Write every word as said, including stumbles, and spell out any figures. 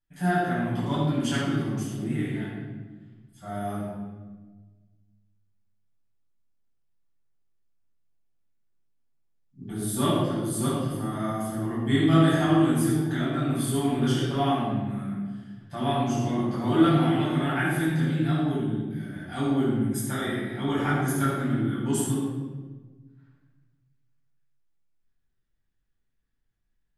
فيها كان متقدم بشكل مش طبيعي يعني. ف بالظبط بالظبط ف... فالاوروبيين بقى بيحاولوا ينسبوا الكلام ده لنفسهم، وده شيء طبعا طبعا مش غلط. طب اقول لك معلومه كمان، عارف انت مين اول اول من است... يعني اول حد استخدم البوصله؟